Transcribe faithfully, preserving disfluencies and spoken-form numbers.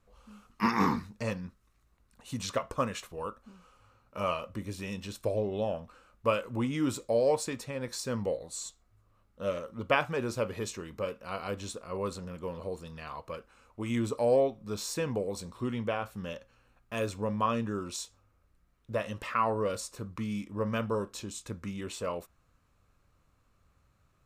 And he just got punished for it uh, because he didn't just follow along. But we use all satanic symbols. Uh, the Baphomet does have a history, but I, I just I wasn't going to go into the whole thing now. But we use all the symbols, including Baphomet, as reminders that empower us to be, remember to, to be yourself.